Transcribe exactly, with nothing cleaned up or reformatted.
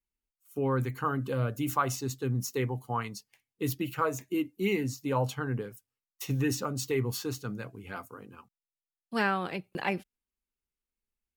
for the current uh, DeFi system and stablecoins is because it is the alternative to this unstable system that we have right now. Wow. I, I